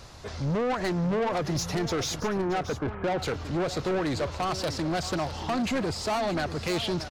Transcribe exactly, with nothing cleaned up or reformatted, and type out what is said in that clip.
More and more of these tents are springing up at this shelter. U S authorities are processing less than one hundred asylum applications